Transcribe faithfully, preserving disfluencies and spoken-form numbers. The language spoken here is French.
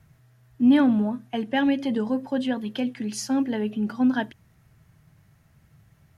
Néanmoins, elle permettait de reproduire des calculs simples avec une grande rapidité.